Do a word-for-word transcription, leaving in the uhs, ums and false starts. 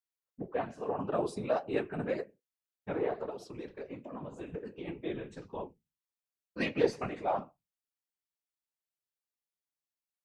Book answer வாங்குற அவசியம் இல்லை, ஏற்கனவே நிறைய தடவை சொல்லியிருக்கேன். இப்போ நம்ம ஜெட்டுக்கு ஏன் பேர் வச்சிருக்கோம், ரீப்ளேஸ் பண்ணிக்கலாம்.